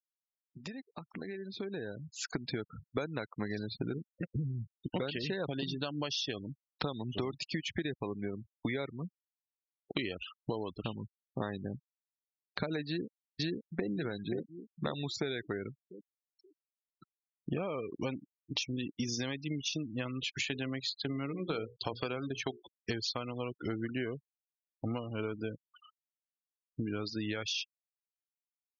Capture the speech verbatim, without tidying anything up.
Direkt aklına geleni söyle ya. Sıkıntı yok. Ben de aklıma geleni söylerim. Ben okay, şey yaptım. Kaleciden başlayalım. Tamam. dört iki üç bir yapalım diyorum. Uyar mı? Uyar. Babadır. Tamam. Aynen. Kaleci belli bence. Ben Muslera'ya koyarım. Ya ben şimdi izlemediğim için yanlış bir şey demek istemiyorum da Taferel de çok efsane olarak övülüyor. Ama herhalde biraz da yaş